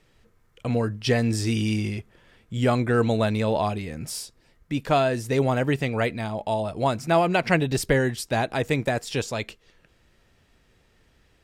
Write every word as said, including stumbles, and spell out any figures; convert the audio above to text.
a more Gen Z, younger millennial audience, because they want everything right now all at once. Now, I'm not trying to disparage that. I think that's just like